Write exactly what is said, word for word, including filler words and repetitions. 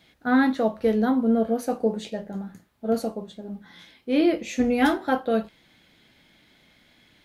Ancha olib keldim. Buni rosa ko'p ishlataman. Rosa ko'p ishlataman. E, shuni ham hatto